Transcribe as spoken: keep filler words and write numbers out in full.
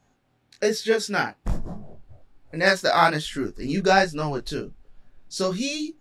It's just not. And that's the honest truth. And you guys know it too. So he